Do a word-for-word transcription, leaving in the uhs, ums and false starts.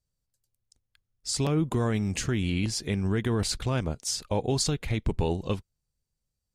Slow-growing trees in rigorous climates are also capable of